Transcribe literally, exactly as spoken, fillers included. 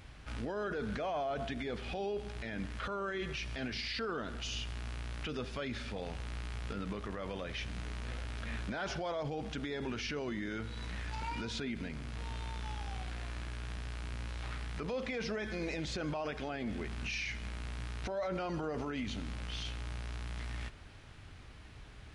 Word of God to give hope and courage and assurance to the faithful in the book of Revelation. And that's what I hope to be able to show you this evening. The book is written in symbolic language for a number of reasons.